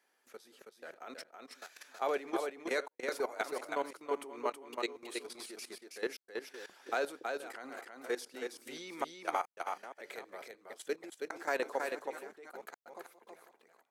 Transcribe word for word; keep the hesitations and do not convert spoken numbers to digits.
Aber die muss, aber die muss er, er ist auch ernst genommen und man denken muss, das muss jetzt fälschen. Also, also kann er festlegen, wie man ja, ja, erkennbar ist. Wenn, wenn keine Kopfbedeckung